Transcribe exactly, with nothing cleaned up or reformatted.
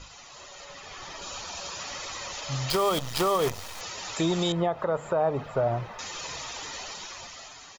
Джой, Джой, ты меня красавица.